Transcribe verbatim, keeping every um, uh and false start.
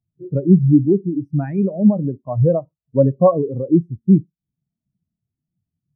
رئيس جيبوتي إسماعيل عمر للقاهرة ولقاء الرئيس السيسي.